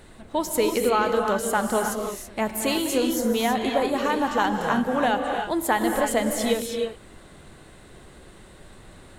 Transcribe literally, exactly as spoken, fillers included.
José Eduardo dos Santos, erzählen Sie uns mehr über Ihr Heimatland Angola und seine Präsenz hier.